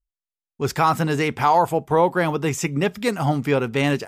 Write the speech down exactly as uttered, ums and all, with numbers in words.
Wisconsin is a powerful program with a significant home field advantage